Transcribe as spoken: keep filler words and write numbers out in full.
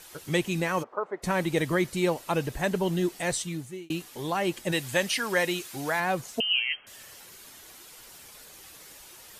making now the perfect time to get a great deal on a dependable new S U V like an adventure-ready RAV four.